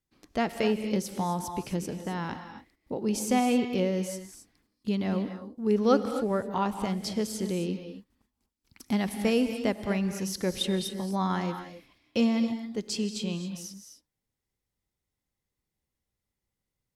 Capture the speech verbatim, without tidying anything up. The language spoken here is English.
That faith is false because of that. What we say is, you know, we look for authenticity and a faith that brings the scriptures alive in the teachings.